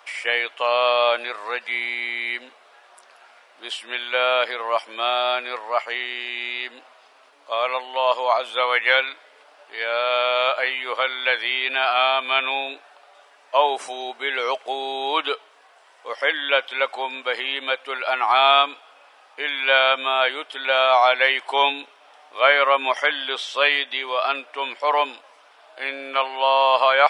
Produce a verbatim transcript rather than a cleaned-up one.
الشيطان الرجيم بسم الله الرحمن الرحيم قال الله عز وجل يا أيها الذين آمنوا أوفوا بالعقود أحلت لكم بهيمة الأنعام إلا ما يتلى عليكم غير محل الصيد وأنتم حرم إن الله